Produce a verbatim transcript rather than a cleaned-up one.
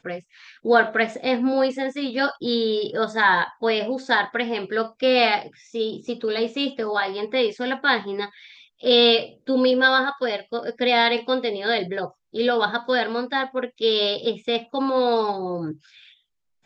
WordPress. WordPress es muy sencillo y, o sea, puedes usar, por ejemplo, que si, si tú la hiciste o alguien te hizo la página, eh, tú misma vas a poder co- crear el contenido del blog y lo vas a poder montar porque ese es como